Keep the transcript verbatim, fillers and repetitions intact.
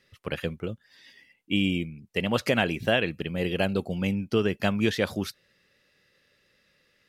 por ejemplo, y tenemos que analizar el primer gran documento de cambios y ajustes